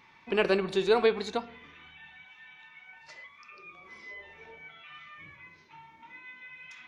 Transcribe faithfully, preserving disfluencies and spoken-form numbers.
பின்னாடி தண்ணி பிடிச்சி வச்சுக்கிறோம், போய் பிடிச்சிட்டோம்.